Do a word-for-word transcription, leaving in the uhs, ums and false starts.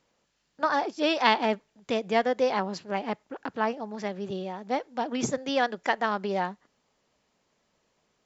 no I actually I I that the other day I was like app~ applying almost everyday ah then but recently I want to cut down a bit ah